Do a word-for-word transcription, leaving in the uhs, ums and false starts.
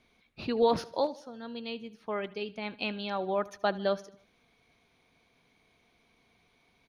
He was also nominated for a Daytime Emmy Award but lost it.